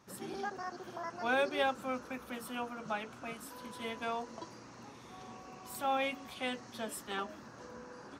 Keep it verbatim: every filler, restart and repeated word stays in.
Will you be up for a quick visit over to my place, Diego? Sorry, can't just now.